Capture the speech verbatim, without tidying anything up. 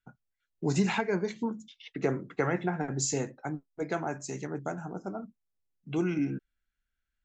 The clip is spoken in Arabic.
ودي الحاجه الرخمه بجم- بجامعتنا احنا بالذات. عندنا جامعه زي جامعه بنها مثلا، دول